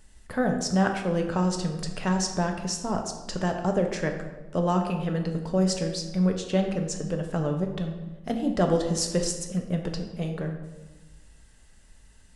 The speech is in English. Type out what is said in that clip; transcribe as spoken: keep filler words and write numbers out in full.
Currents naturally caused him to cast back his thoughts to that other trick, the locking him into the cloisters, in which Jenkins had been a fellow victim, and he doubled his fists in impotent anger.